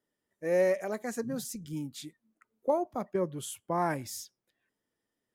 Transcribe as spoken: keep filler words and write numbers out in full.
É, ela quer saber o seguinte: qual o papel dos pais